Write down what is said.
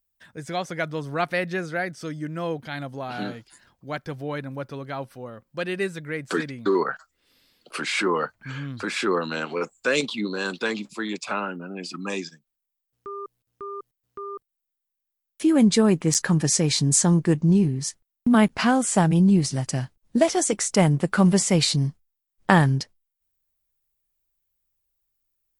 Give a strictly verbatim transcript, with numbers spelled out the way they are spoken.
It's also got those rough edges, right? So you know kind of like mm-hmm. what to avoid and what to look out for. But it is a great for city. Sure. For sure. Mm-hmm. For sure, man. Well, thank you, man. Thank you for your time, man. It's amazing. If you enjoyed this conversation, some good news. My Pal Sammy newsletter. Let us extend the conversation. And